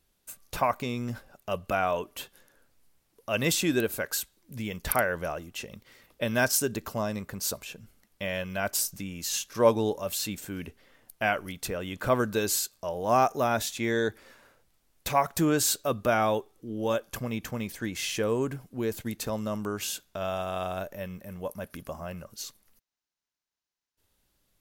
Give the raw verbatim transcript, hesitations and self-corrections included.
talking about an issue that affects the entire value chain, and that's the decline in consumption, and that's the struggle of seafood at retail. You covered this a lot last year. Talk to us about what twenty twenty-three showed with retail numbers uh, and, and what might be behind those.